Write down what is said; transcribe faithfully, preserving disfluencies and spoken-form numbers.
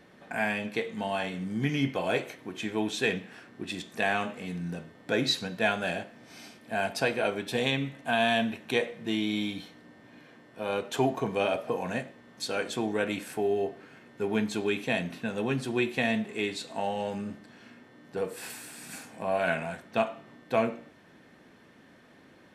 and get my mini bike, which you've all seen, which is down in the basement down there, uh, take it over to him and get the uh, torque converter put on it so it's all ready for the Windsor weekend. Now the Windsor weekend is on the, f I don't know, don't, don't